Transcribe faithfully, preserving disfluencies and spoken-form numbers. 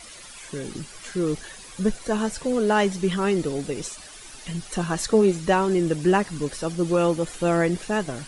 True, true. But Tarascon lies behind all this, and Tarascon is down in the black books of the world of fur and feather.